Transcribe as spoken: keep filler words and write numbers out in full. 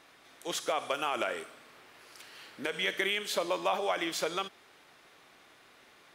उसका बना लाए। नबी करीम सल्लल्लाहु अलैहि वसल्लम